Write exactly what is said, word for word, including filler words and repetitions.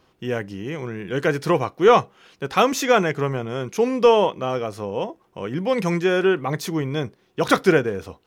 이야기 오늘 여기까지 들어봤고요. 다음 시간에 그러면은 좀 더 나아가서 어, 일본 경제를 망치고 있는 역작들에 대해서